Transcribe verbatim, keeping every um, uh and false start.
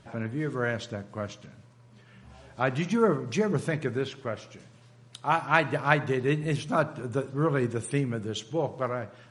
And have you ever asked that question? Uh, did you ever, did you ever think of this question? I, I, I did. It, it's not the, really the theme of this book, but I,